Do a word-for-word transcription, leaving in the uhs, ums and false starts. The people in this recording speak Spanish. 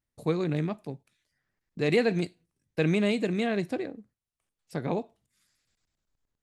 juego y no hay más, po. Debería terminar. Termina ahí, termina la historia. Se acabó.